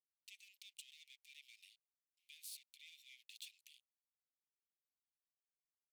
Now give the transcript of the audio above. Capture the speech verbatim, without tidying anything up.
ଦିଗନ୍ତ ଚୋରାଇ ବେପାରୀମାନେ ବେଶ ସକ୍ରିୟ ହୋଇ ଉଠିଛନ୍ତି।